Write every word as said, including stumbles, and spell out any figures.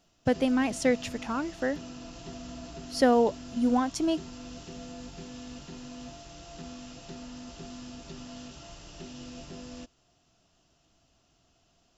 but they might search photographer. So you want to make